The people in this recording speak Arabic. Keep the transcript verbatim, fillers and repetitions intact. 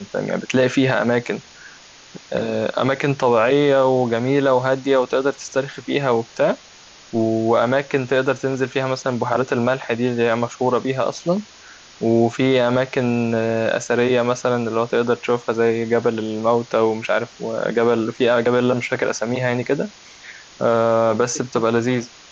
يعني بتلاقي فيها أماكن أماكن طبيعية وجميلة وهادية وتقدر تسترخي فيها وبتاع، وأماكن تقدر تنزل فيها مثلا بحيرات الملح دي اللي هي مشهورة بيها أصلا، وفي أماكن أثرية مثلا اللي هو تقدر تشوفها زي جبل الموتى ومش عارف وجبل في جبل مش فاكر أساميها يعني كده. آه، بس بتبقى لذيذ.